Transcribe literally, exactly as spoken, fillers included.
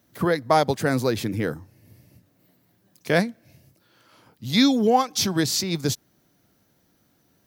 correct Bible translation here. Okay? You want to receive the